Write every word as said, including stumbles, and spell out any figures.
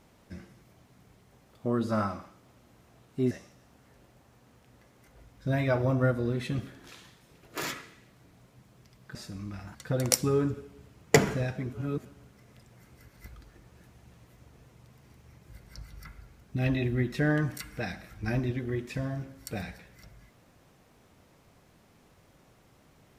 horizontal. Easy. So now you got one revolution. Some uh, cutting fluid, tapping fluid. ninety degree turn, back. ninety degree turn, back.